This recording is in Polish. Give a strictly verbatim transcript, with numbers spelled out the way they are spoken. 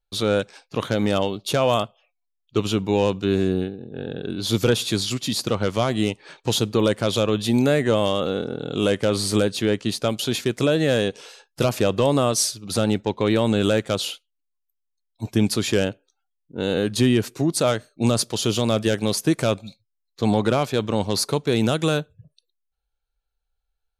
że trochę miał ciała. Dobrze byłoby że wreszcie zrzucić trochę wagi. Poszedł do lekarza rodzinnego, lekarz zlecił jakieś tam prześwietlenie, trafia do nas, zaniepokojony lekarz tym, co się dzieje w płucach. U nas poszerzona diagnostyka, tomografia, bronchoskopia i nagle